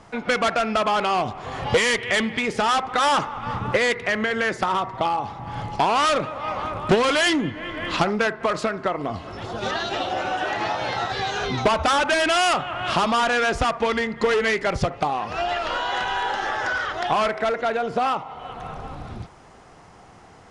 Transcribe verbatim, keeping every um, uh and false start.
पे बटन दबाना, एक एमपी साहब का, एक एमएलए साहब का, और पोलिंग हंड्रेड परसेंट करना। बता देना हमारे वैसा पोलिंग कोई नहीं कर सकता। और कल का जलसा